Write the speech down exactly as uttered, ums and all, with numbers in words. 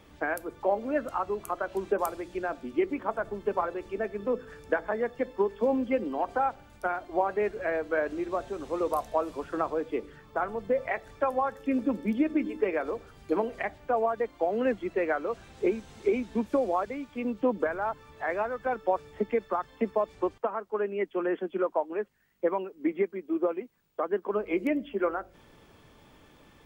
কংগ্রেস আদৌ খাতা খুলতে পারবে কিনা, বিজেপি খাতা খুলতে পারবে কিনা, কিন্তু দেখা যাচ্ছে প্রথম যে নটা ওয়ার্ডের নির্বাচন হলো বা ফল ঘোষণা হয়েছে তার মধ্যে একটা ওয়ার্ড কিন্তু বিজেপি জিতে গেল এবং একটা ওয়ার্ডে কংগ্রেস জিতে গেল। এই এই দুটো ওয়ার্ডেই কিন্তু বেলা এগারোটার পর থেকে প্রার্থীপদ প্রত্যাহার করে নিয়ে চলে এসেছিল কংগ্রেস এবং বিজেপি দুদলই, তাদের কোনো এজেন্ট ছিল না।